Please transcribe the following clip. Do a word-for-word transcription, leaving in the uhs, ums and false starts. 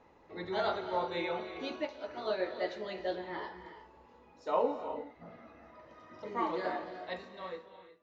We're doing another world video. He picked a color that Chun-Li doesn't have. So? What's the problem with that? I just know it.